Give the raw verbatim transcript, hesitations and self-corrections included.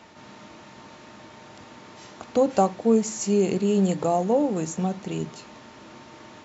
кто такой сиреноголовый смотреть